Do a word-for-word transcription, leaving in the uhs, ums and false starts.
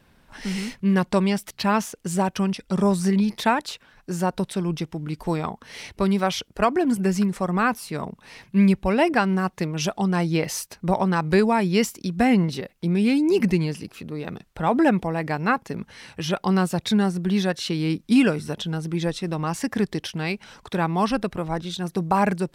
Mhm. Natomiast czas zacząć rozliczać za to, co ludzie publikują. Ponieważ problem z dezinformacją nie polega na tym, że ona jest, bo ona była, jest i będzie. I my jej nigdy nie zlikwidujemy. Problem polega na tym, że ona zaczyna zbliżać się, jej ilość zaczyna zbliżać się do masy krytycznej, która może doprowadzić nas do bardzo